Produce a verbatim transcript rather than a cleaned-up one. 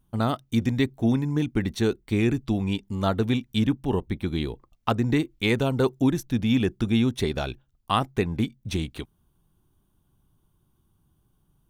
ണ ഇതിന്റെ കൂനിന്മേൽ പിടിച്ച് കേറിത്തൂങ്ങി നടുവിൽ ഇരുപ്പുറപ്പിക്കുകയോ അതിന്റെ ഏതാണ്ട് ഒരു സ്ഥിതിയിലെത്തുകയോ ചെയ്താൽ ആ തെണ്ടി ജയിക്കും